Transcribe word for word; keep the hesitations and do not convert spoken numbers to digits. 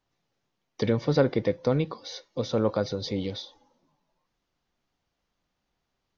¿Triunfos arquitectónicos o solo calzoncillos?